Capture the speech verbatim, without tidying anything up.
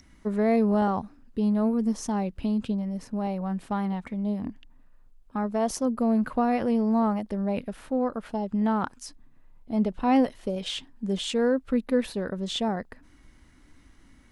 very well, being over the side painting in this way one fine afternoon, our vessel going quietly along at the rate of four or five knots, and a pilot fish, the sure precursor of a shark.